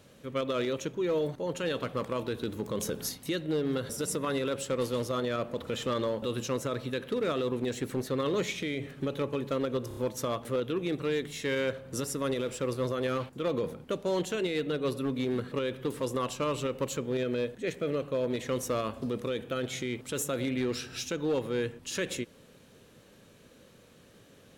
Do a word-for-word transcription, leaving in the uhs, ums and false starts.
Wypowiadali, oczekują połączenia tak naprawdę tych dwóch koncepcji. W jednym zdecydowanie lepsze rozwiązania podkreślano dotyczące architektury, ale również i funkcjonalności metropolitalnego dworca. W drugim projekcie zdecydowanie lepsze rozwiązania drogowe. To połączenie jednego z drugim projektów oznacza, że potrzebujemy gdzieś pewno około miesiąca, by projektanci przedstawili już szczegółowy trzeci